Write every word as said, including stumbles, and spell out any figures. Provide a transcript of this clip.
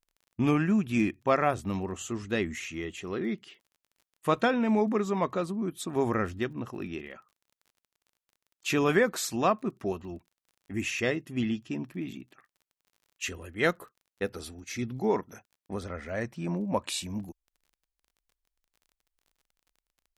Но люди, по-разному рассуждающие о человеке, фатальным образом оказываются во враждебных лагерях. Человек слаб и подл, вещает великий инквизитор. Человек — это звучит гордо, возражает ему Максим Горький.